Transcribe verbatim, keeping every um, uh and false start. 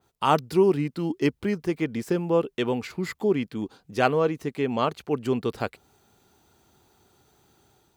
আর্দ্র ঋতু এপ্রিল থেকে ডিসেম্বর এবং শুষ্ক ঋতু জানুয়ারী থেকে মার্চ পর্যন্ত থাকে।